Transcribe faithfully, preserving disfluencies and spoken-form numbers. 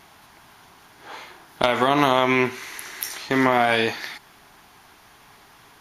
Hi everyone, um, here are my